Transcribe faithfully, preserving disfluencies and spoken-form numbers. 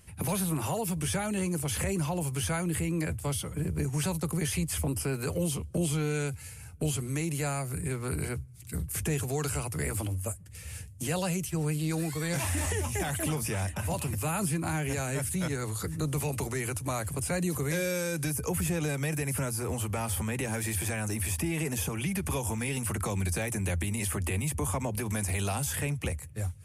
Was het een halve bezuiniging? Het was geen halve bezuiniging. Het was, hoe zat het ook alweer zoiets? Want de, onze, onze, onze media uh, vertegenwoordiger had er een van een... Jelle heet die jongen ook alweer. Ja, klopt, ja. Wat een waanzin-aria heeft hij uh, ervan proberen te maken. Wat zei die ook alweer? Uh, de officiële mededeling vanuit onze baas van Mediahuis is... we zijn aan het investeren in een solide programmering voor de komende tijd... en daarbinnen is voor Danny's programma op dit moment helaas geen plek. Ja.